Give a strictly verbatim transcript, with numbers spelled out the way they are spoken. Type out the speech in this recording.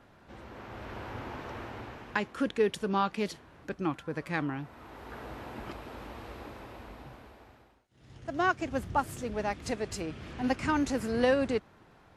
I could go to the market, but not with a camera. The market was bustling with activity, and the counters loaded